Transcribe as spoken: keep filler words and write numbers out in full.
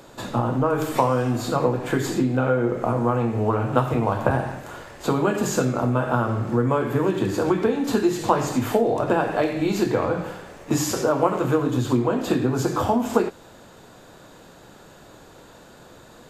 Uh, no phones, no electricity, no uh, running water, nothing like that. So we went to some um, um, remote villages, and we've been to this place before. About eight years ago, this, uh, one of the villages we went to, there was a conflict